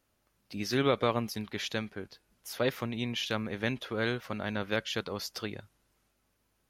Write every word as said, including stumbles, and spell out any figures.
Die Silberbarren sind gestempelt, zwei von ihnen stammen eventuell von einer Werkstatt aus Trier.